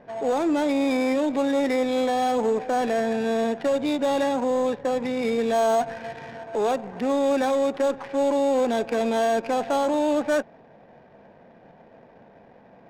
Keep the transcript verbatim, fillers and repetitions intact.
ومن يضلل الله فلن تجد له سبيلا ودوا لو تكفرون كما كفروا